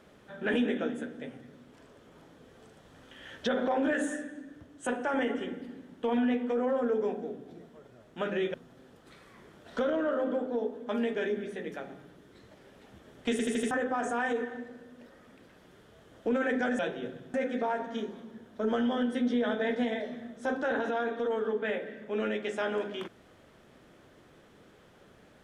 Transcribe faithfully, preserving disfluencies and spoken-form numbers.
नहीं निकल सकते हैं। जब कांग्रेस सत्ता में थी तो हमने करोड़ों लोगों को मनरेगा, करोड़ों लोगों को हमने गरीबी से निकाला। किसी हमारे पास आए, उन्होंने कर्जा दिया की बात की, और मनमोहन सिंह जी यहां बैठे हैं, सत्तर हजार करोड़ रुपए उन्होंने किसानों की